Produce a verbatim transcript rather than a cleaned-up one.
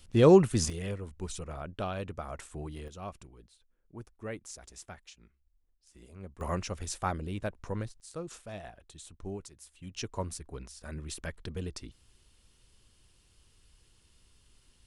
The old vizier of Bussorah died about four years afterwards, with great satisfaction, seeing a branch of his family that promised so fair to support its future consequence and respectability.